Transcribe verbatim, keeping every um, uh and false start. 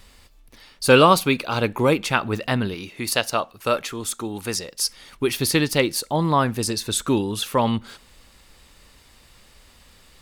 So last week I had a great chat with Emily, who set up Virtual School Visits, which facilitates online visits for schools from